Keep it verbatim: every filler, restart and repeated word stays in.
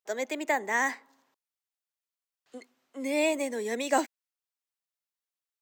止めてみたんだ。ね、ねーねの闇が